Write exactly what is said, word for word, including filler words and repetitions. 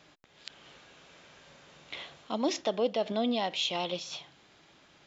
а мы с тобой давно не общались